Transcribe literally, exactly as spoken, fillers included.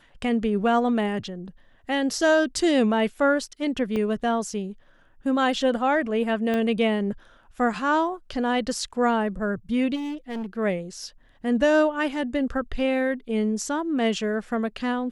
can be well imagined, and so, too, my first interview with Elsie, whom I should hardly have known again, for how can I describe her beauty and grace? And though I had been prepared in some measure from accounts